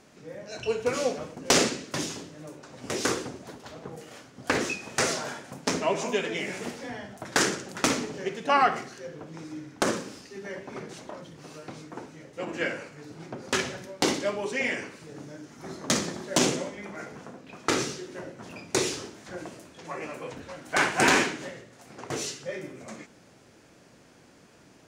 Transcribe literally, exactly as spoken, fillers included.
Don't shoot that again. Hit the target. Double jab. Elbows in.